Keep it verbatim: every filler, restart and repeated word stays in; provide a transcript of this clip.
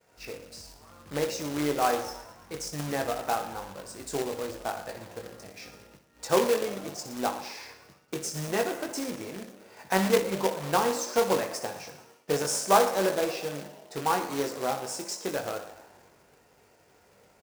chips makes you realize it's never about numbers. It's always about the implementation. Tonally, it's lush. It's never fatiguing, and yet you've got nice treble extension. There's a slight elevation to my ears around the six kilohertz.